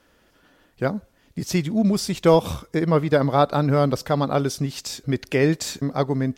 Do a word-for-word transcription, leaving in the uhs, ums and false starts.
Ja, die C D U muss sich doch immer wieder im Rat anhören, das kann man alles nicht mit Geld argumentieren.